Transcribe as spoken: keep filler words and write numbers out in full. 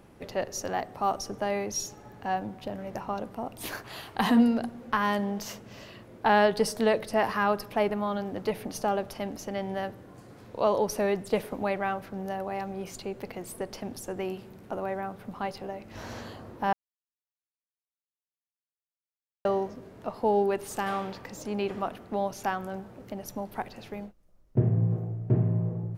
To select parts of those, um, generally the harder parts, um, and uh, just looked at how to play them on and the different style of timps, and in the, well, also a different way round from the way I'm used to, because the timps are the other way round from high to low. Uh, a hall with sound, because you need much more sound than in a small practice room.